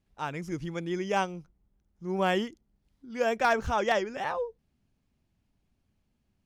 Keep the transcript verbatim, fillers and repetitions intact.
อ่านหนังสือพิมพ์วันนี้หรือยังรู้ไหมเรื่องกลายเป็นข่าวใหญ่ไปแล้ว